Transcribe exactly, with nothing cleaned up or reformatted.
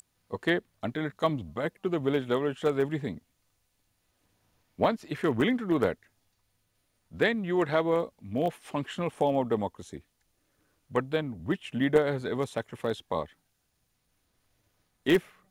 okay, until it comes back to the village level which does everything. Once, if you are willing to do that, then you would have a more functional form of democracy. But then which leader has ever sacrificed power? If